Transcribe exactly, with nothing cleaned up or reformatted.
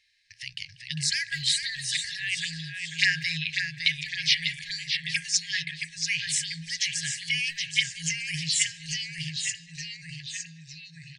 Thinking, thinking. And certain students are kind of have the information, information. It was like, it was like, so literally, and it's like,